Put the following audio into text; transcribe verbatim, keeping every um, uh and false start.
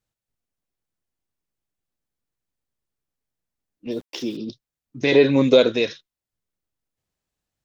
Ok. Ver el mundo arder.